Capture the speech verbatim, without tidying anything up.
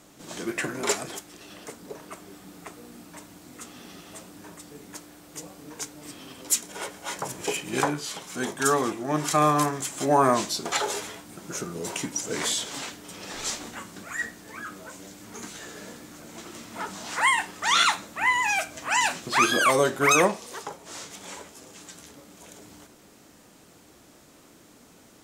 Gonna turn it on. There she is. Big girl is one pound, four ounces. Look at her little cute face. This is the other girl.